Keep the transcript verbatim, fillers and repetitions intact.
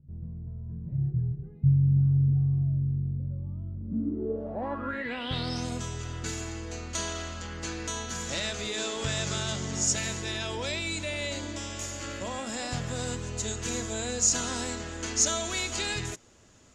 That we love. Have you ever sat there waiting for heaven to give a sign so we could